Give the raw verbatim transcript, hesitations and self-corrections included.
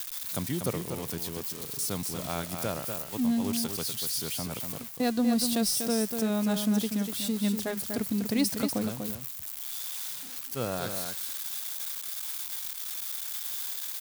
компьютер, компьютер вот эти вот сэмплы, а гитара. Вот он получится классический совершенно рэп. Я думаю, сейчас стоит нашим зрителям включить один трек группы «Натуристы» какой-то. Так.